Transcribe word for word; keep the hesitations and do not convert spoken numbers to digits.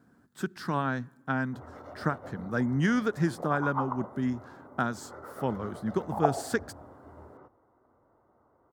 to try and trap him. They knew that his dilemma would be as follows. And you've got the verse six.